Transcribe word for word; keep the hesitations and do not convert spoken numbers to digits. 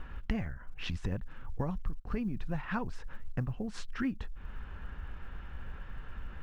"There," she said, "or I'll proclaim you to the house and the whole street."